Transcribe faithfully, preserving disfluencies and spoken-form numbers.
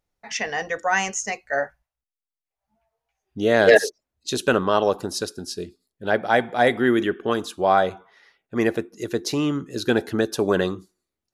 under Brian Snitker. Yeah, it's, it's just been a model of consistency. And I, I, I agree with your points. Why? I mean, if a, if a team is going to commit to winning,